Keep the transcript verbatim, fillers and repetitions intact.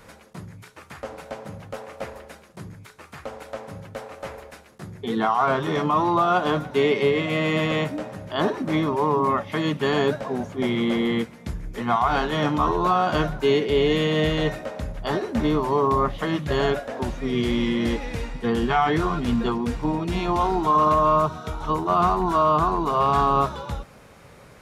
العالم الله أبدئ قلبي وحدك وفيه، العالم الله أبدئ قلبي وحدك وفيه، دل عيوني دوقوني والله الله الله الله.